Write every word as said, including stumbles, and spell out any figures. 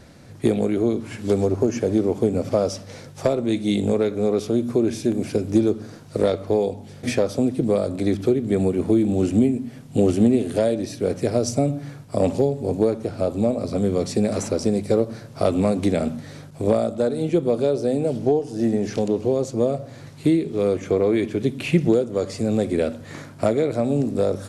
بیماری‌های شدید رکوی نفس، فربگی، نورسایی کورستی دل و رگ‌ها، شخصانی که با گرفتاری بیماری‌های مزمن مزمن غیر استراحتی هستند آنها باید که حتما از همین واکسن استرازینیکا را حتما گیرند و در اینجا بغیر از این باز زیر نشان دادها است و که شوراوی اتحادیه کی باید واکسن نگیرد. اگر همون در